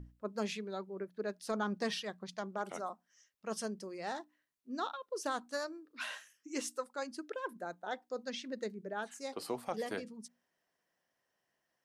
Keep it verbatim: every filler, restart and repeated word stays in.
podnosimy do góry, które, co nam też jakoś tam bardzo tak. procentuje. No a poza tym jest to w końcu prawda, tak? Podnosimy te wibracje. To są fakty. Lepiej funkcjonuje.